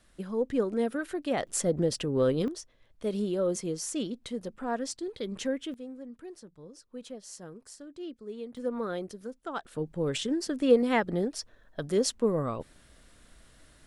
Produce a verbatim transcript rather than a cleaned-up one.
"I hope he'll never forget," said Mister Williams, "that he owes his seat to the Protestant and Church of England principles which have sunk so deeply into the minds of the thoughtful portions of the inhabitants of this borough."